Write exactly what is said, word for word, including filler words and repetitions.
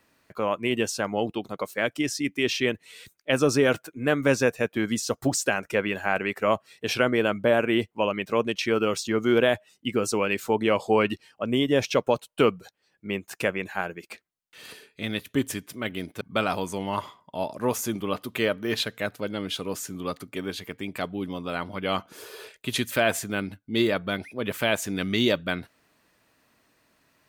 a négyes számú autóknak a felkészítésén. Ez azért nem vezethető vissza pusztán Kevin Harvickra, és remélem Berry, valamint Rodney Childers jövőre igazolni fogja, hogy a négyes csapat több, mint Kevin Harvick. Én egy picit megint belehozom a, a rossz indulatú kérdéseket, vagy nem is a rossz indulatú kérdéseket, inkább úgy mondanám, hogy a kicsit felszínen mélyebben, vagy a felszínen mélyebben